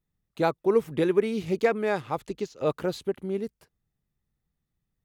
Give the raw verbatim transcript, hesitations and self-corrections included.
کیٛاہ قَُلُف ڈیلیوری ہیٚکیٛاہ مےٚ ہفتہٕ کِس أخرس پٮ۪ٹھ مٕلِتھ؟